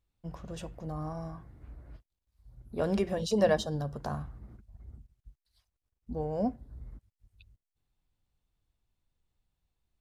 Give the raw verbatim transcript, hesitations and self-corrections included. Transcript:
음, 그러셨구나. 연기 변신을 하셨나 보다. 뭐?